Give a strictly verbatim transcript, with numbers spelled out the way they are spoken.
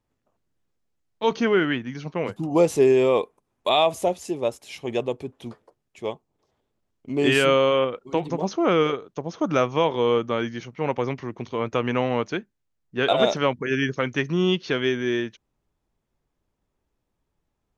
Ok, oui, oui, oui, Ligue des Champions, Du ouais. coup, ouais, c'est... euh, Ah, ça, c'est vaste. Je regarde un peu de tout, tu vois. Mais Et sinon... euh, Oui, t'en t'en dis-moi. penses quoi, euh, t'en penses quoi de la V A R euh, dans la Ligue des Champions, là, par exemple, contre Inter Milan, euh, tu sais? Il y a, en fait, il y avait, un- il y avait des problèmes techniques, il y avait des...